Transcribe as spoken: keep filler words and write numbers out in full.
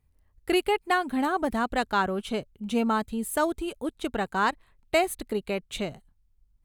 ક્રિકેટના ઘણા બધા પ્રકારો છે જેમાંથી સૌથી ઉચ્ચ પ્રકાર ટેસ્ટ ક્રિકેટ છે.